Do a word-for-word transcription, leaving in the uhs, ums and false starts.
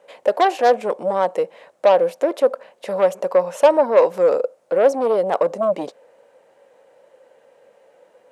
Також раджу мати пару штучок чогось такого самого в розмірі на один більше.